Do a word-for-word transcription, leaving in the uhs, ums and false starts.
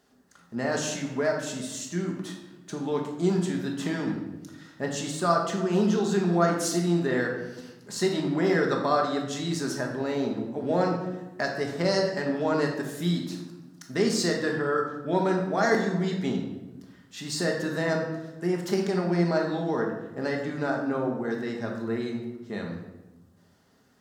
And as she wept, she stooped to look into the tomb. And she saw two angels in white sitting there, sitting where the body of Jesus had lain, one at the head and one at the feet. They said to her, "Woman, why are you weeping?" She said to them, "They have taken away my Lord, and I do not know where they have laid him."